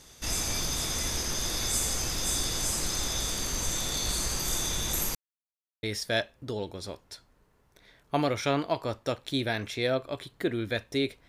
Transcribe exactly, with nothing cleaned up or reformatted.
Részve dolgozott. Hamarosan akadtak kíváncsiak, akik körülvették,